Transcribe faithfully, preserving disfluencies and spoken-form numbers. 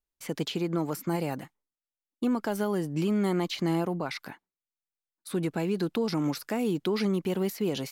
от очередного снаряда. Им оказалась длинная ночная рубашка. Судя по виду, тоже мужская и тоже не первой свежести.